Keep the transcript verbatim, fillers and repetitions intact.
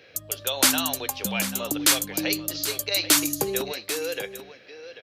What's going on with your white motherfuckers? Hate to see gay people doing good or